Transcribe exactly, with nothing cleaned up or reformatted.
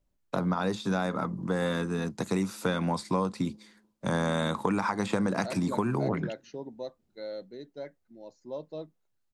طب معلش، ده هيبقى بتكاليف مواصلاتي، آه كل حاجة شامل أكلي اكلك كله ولا؟ اكلك شربك، آه، بيتك، مواصلاتك،